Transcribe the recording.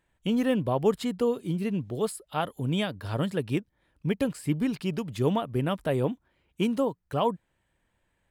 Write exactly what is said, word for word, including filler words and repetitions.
ᱤᱧᱨᱮᱱ ᱵᱟᱵᱩᱨᱪᱤ ᱫᱚ ᱤᱧᱨᱮᱱ ᱵᱚᱥ ᱟᱨ ᱩᱱᱤᱭᱟᱜ ᱜᱷᱟᱨᱚᱸᱡᱽ ᱞᱟᱹᱜᱤᱫ ᱢᱤᱫᱴᱟᱝ ᱥᱤᱵᱤᱞ ᱠᱤᱫᱩᱵ ᱡᱚᱢᱟᱜ ᱵᱮᱱᱟᱣ ᱛᱟᱭᱚᱢ ᱤᱧ ᱫᱚ ᱠᱞᱟᱣᱩᱰ